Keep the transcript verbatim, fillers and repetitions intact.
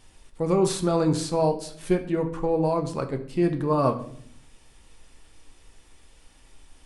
For those smelling salts fit your prologues like a kid glove.